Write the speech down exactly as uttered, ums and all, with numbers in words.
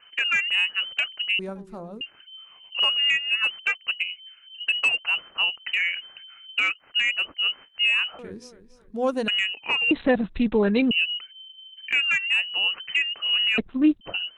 We have a power. More than a set of people in England.